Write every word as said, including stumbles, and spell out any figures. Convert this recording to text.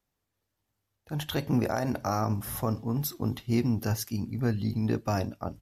Dann strecken wir einen Arm von uns und heben das gegenüberliegende Bein an.